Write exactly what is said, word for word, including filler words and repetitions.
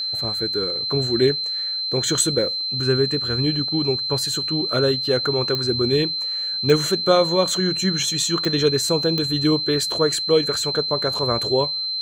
Enfin, faites euh, comme vous voulez. Donc sur ce, bah, vous avez été prévenu du coup. Donc pensez surtout à liker, à commenter, à vous abonner. Ne vous faites pas avoir sur YouTube. Je suis sûr qu'il y a déjà des centaines de vidéos P S trois Exploit version quatre point quatre-vingt-trois.